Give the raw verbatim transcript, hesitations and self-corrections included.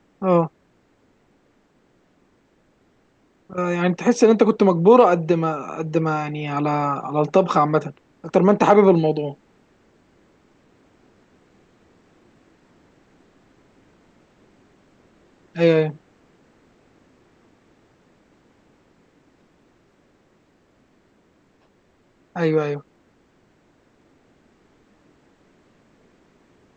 اه. آه، يعني تحس ان انت كنت مجبورة قد ما قد ما يعني على على الطبخ عامة، اكتر ما انت حابب الموضوع. ايوه ايوه. ايوه ايوه.